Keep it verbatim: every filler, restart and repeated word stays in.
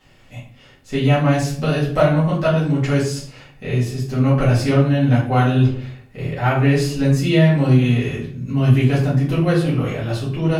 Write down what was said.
Se llama, es, es para no contarles mucho, es, es este, una operación en la cual eh, abres la encía y modi- modificas tantito el hueso y luego ya la sutura.